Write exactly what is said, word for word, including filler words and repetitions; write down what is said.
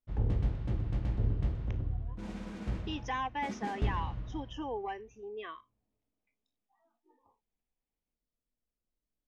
一朝被蛇咬，处处闻啼鸟。